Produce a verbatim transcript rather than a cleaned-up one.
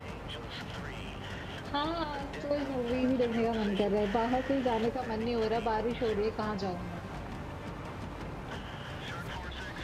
हाँ तो मूवी भी देखने का मन कर रहा है, बाहर से जाने का मन नहीं हो रहा, बारिश हो रही है, कहाँ जाऊँ मैं।